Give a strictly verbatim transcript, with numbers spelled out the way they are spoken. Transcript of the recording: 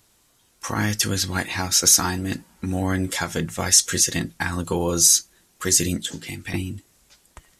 Prior to his White House assignment, Moran covered Vice President Al Gore's presidential campaign.